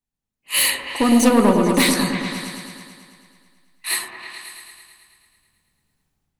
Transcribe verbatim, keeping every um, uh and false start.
根性論みたいな。